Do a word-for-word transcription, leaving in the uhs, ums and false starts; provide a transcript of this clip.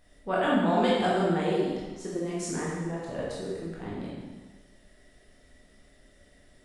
"What a moment of a maid," said the next man who met her to a companion.